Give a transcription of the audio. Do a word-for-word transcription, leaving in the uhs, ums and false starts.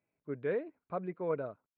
Good day. Public order.